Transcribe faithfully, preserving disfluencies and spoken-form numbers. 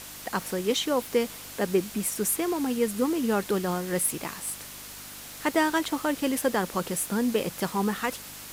افزایش یافته و به بیست و سه ممیز دو میلیارد دلار رسیده است. حداقل چهار کلیسا در پاکستان به اتهام حد